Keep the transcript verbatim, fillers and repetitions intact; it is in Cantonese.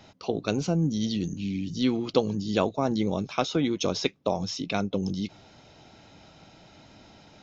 涂謹申議員如要動議有關議案，他需要在適當時間動議